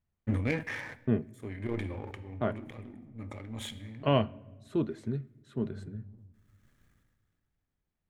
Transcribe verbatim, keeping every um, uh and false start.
のね、うん。そういう料理のところもはい。ある、ある、なんかありますしね。あ、そうですね。そうですね。